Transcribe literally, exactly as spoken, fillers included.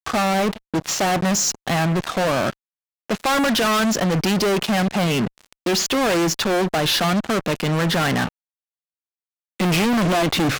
pride, with sadness, and with horror. The Farmer Johns and the D-Day campaign. Their story is told by Sean Perpick in Regina. In June of nineteen